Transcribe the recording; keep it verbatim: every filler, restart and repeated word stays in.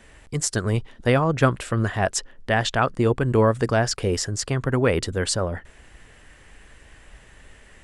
Instantly, they all jumped from the hats, dashed out the open door of the glass case, and scampered away to their cellar.